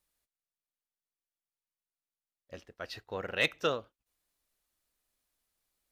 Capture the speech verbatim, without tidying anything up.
El tepache es correcto.